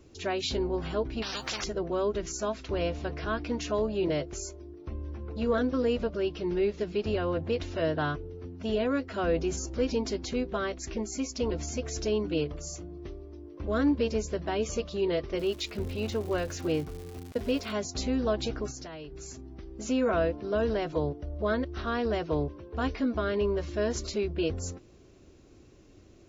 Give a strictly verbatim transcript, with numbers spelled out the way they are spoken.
demonstration will help you get to the world of software for car control units. You unbelievably can move the video a bit further. The error code is split into two bytes consisting of sixteen bits. One bit is the basic unit that each computer works with. The bit has two logical states. zero, low level, one, high level. By combining the first two bits,